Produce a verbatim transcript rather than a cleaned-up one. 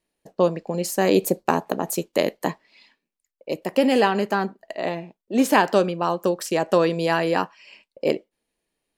toimikunnissa itse päättävät sitten, että, että kenelle annetaan lisää toimivaltuuksia toimia. Ja,